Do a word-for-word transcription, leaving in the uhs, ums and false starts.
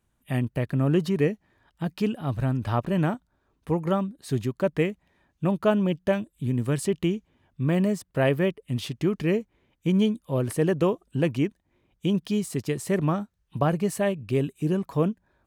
and technology ᱨᱮ ᱟᱹᱠᱤᱞ ᱟᱵᱷᱨᱟᱱ ᱫᱷᱟᱯ ᱨᱮᱱᱟᱜ ᱯᱨᱳᱜᱨᱟᱢ ᱥᱩᱡᱩᱠ ᱠᱟᱛᱮ ᱱᱚᱝᱠᱟᱱ ᱢᱤᱫᱴᱟᱝ ᱤᱭᱩᱱᱤᱣᱮᱨᱥᱤᱴᱤ ᱢᱮᱱᱮᱡᱰᱼᱯᱨᱟᱭᱵᱷᱮᱴ ᱤᱱᱥᱴᱤᱴᱤᱭᱩᱴ ᱨᱮ ᱤᱧᱤᱧ ᱚᱞ ᱥᱮᱞᱮᱫᱚᱜ ᱞᱟᱹᱜᱤᱫ, ᱤᱧ ᱠᱤ ᱥᱮᱪᱮᱫ ᱥᱮᱨᱢᱟ ᱵᱟᱨᱜᱮᱥᱟᱭ ᱜᱮᱞ ᱤᱨᱟᱹᱞ ᱠᱷᱚᱱ